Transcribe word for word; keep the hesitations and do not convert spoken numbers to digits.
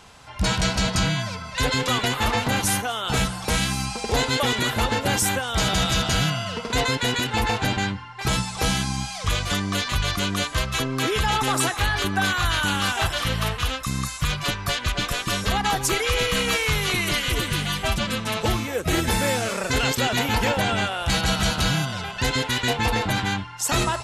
Gangnastar, Oppan Gangnastar. Y la vamos a cantar. Bueno, Chiri. Oye, Dilmer, las ladillas.